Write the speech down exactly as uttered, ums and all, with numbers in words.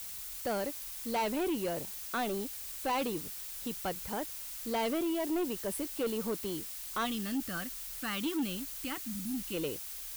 तर लॅव्हेरियर आणि फॅडिव ही पद्धत लॅव्हेरियरने विकसित केली होती आणि नंतर फॅडिवने त्यात बदल केले.